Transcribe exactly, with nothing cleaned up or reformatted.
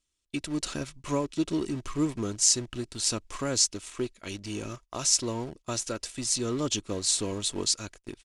It would have brought little improvement simply to suppress the freak idea as long as that physiological source was active.